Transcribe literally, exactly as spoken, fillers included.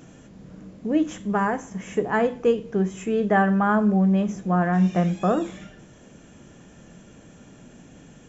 which bus should I take to Sri Darma Muneeswaran Temple?